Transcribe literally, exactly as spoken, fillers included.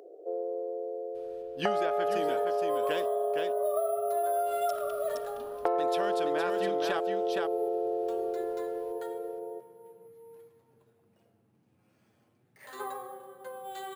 Use that fifteen minutes, okay, okay? And turn to Matthew chapter, chapter.